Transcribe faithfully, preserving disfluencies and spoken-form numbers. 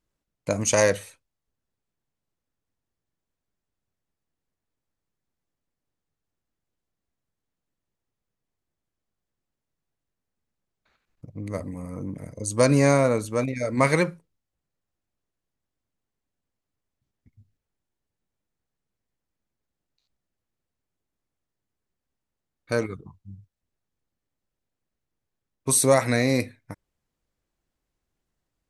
لا مش عارف. لا ما... اسبانيا اسبانيا مغرب. حلو. بص بقى احنا ايه.